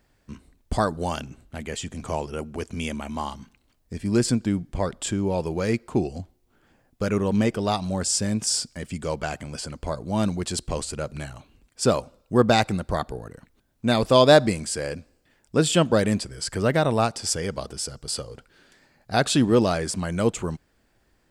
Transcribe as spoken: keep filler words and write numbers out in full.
part one, I guess you can call it, with me and my mom. If you listen through part two all the way, cool. But it'll make a lot more sense if you go back and listen to part one, which is posted up now. So we're back in the proper order. Now, with all that being said, let's jump right into this because I got a lot to say about this episode. I actually realized my notes were